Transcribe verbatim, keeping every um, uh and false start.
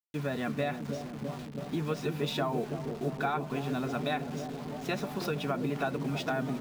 estiverem abertas e você fechar o, o carro com as janelas abertas, se essa função estiver habilitada como está habilitada,